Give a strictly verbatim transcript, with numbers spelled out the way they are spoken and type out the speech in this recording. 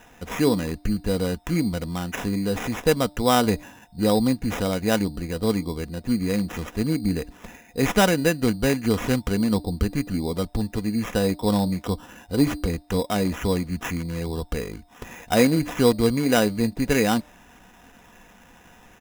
Peter Timmermans, il sistema attuale di aumenti salariali obbligatori governativi è insostenibile e sta rendendo il Belgio sempre meno competitivo dal punto di vista economico rispetto ai suoi vicini europei. A inizio duemilaventitré anche